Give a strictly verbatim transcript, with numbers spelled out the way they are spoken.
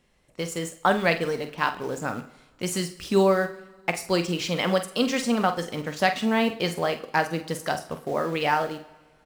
This is unregulated capitalism. This is pure exploitation. And what's interesting about this intersection, right, is like, as we've discussed before, reality